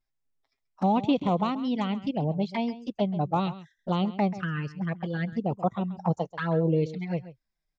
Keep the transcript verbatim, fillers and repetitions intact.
อ๋อที่แถวบ้านมีร้านที่แบบว่าไม่ใช่ที่เป็นแบบว่าร้านแฟรนไชส์ใช่ไหมคะเป็นร้านที่แบบเขาทำออกจากเตาเลยใช่ไหมเอ่ย